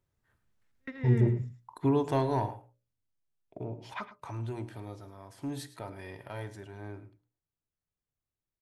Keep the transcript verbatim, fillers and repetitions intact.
근데 음, 그러다가 어, 확 감정이 변하잖아. 순식간에 아이들은.